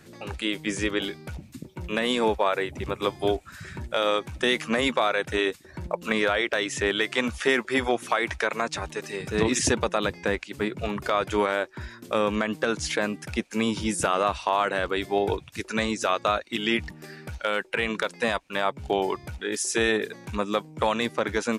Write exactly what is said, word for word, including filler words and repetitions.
उनकी विजिबल नहीं हो पा रही थी, मतलब वो देख नहीं पा रहे थे अपनी राइट आई से, लेकिन फिर भी वो फाइट करना चाहते थे। तो इससे पता लगता है कि भाई उनका जो है मेंटल स्ट्रेंथ कितनी ही ज़्यादा हार्ड है, भाई वो कितने ही ज़्यादा इलीट ट्रेन करते हैं अपने आप को। इससे मतलब टॉनी फर्गसन